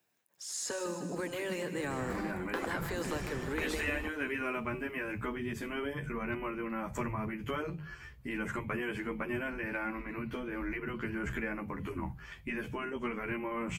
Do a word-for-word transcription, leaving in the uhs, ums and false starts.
So, we're nearly at the hour, and that feels like a really... Este año, debido a la pandemia del COVID diecinueve, lo haremos de una forma virtual y los compañeros y compañeras leerán un minuto de un libro que ellos crean oportuno. Y después lo colgaremos